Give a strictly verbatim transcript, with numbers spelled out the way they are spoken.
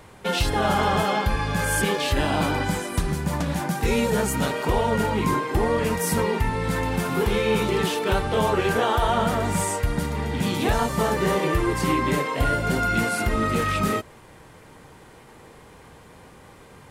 Мечта сейчас. Ты на знакомую улицу выйдешь в который раз, и я подарю тебе этот безудержный